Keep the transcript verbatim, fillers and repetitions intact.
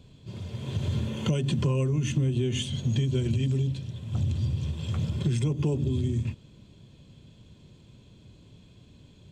Kajtë parushme që është dita e librit, për çdo populli